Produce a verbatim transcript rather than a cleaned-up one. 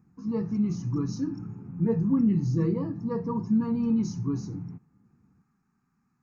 tlatin iseggasen, ma d win n Lezzayer tlata u tmanyin iseggasen.